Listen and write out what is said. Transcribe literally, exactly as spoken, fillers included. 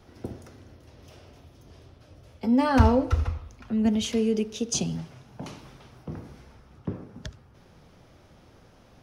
And now I'm gonna show you the kitchen.